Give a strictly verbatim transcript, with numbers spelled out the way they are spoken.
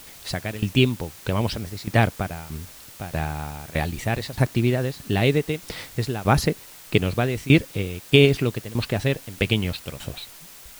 sacar el tiempo que vamos a necesitar para, para realizar esas actividades, la E D T es la base que nos va a decir eh, qué es lo que tenemos que hacer en pequeños trozos.